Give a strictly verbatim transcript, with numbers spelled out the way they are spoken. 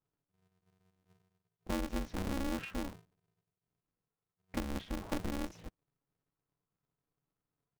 我已经向你说，跟你生活在一起。